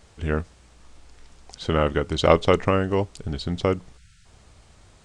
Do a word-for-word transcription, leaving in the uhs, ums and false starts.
here. So now I've got this outside triangle and this inside.